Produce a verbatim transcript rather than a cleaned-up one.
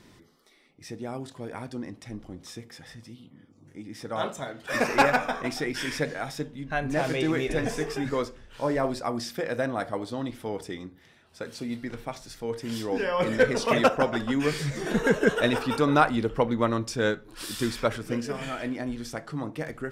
He said, yeah, I was quite, I'd done it in ten point six. I said, he, he said, oh. Hand time. He said, yeah. He said, he said, I said, you Hand never do it in ten point six. And he goes, oh yeah, I was, I was fitter then, like I was only fourteen. I said, so you'd be the fastest fourteen year old yeah, in the history of probably Europe. And if you'd done that, you'd have probably went on to do special things. Oh, no. and, and you're just like, come on, get a grip.